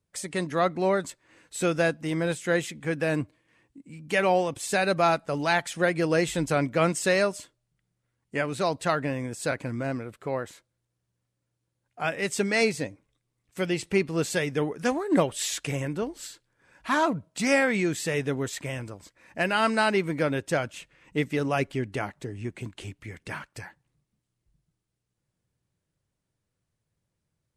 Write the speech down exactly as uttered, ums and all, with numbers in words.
Mexican drug lords so that the administration could then get all upset about the lax regulations on gun sales? Yeah, it was all targeting the Second Amendment, of course. Uh, it's amazing for these people to say there were, there were no scandals. How dare you say there were scandals? And I'm not even going to touch, if you like your doctor, you can keep your doctor.